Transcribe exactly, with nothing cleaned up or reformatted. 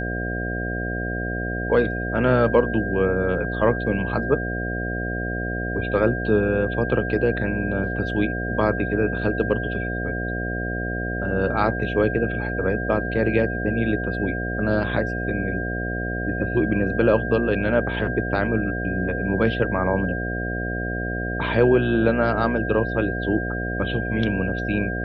كويس. انا برضو آه، اتخرجت من محاسبه، واشتغلت آه، فتره كده كان تسويق، وبعد كده دخلت برضو في الحسابات. آه، قعدت شويه كده في الحسابات، بعد كده رجعت تاني للتسويق. انا حاسس ان التسويق بالنسبه لي افضل، لان انا بحب التعامل المباشر مع العملاء. بحاول ان انا اعمل دراسه للسوق، بشوف مين المنافسين،